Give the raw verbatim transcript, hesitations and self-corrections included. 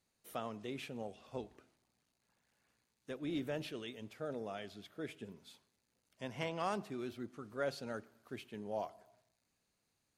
foundational hope that we eventually internalize as Christians and hang on to as we progress in our Christian walk.